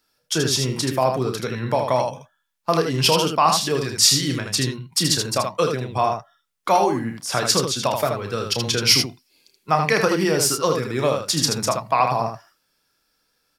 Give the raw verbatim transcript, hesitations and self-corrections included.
振兴季发布的这个营运报告，它的营收是 八十六点七亿美金，季成长 百分之二点五， 高于财测指导范围的中间数。Non-GAAP E P S 二点零二， 季成长 百分之八。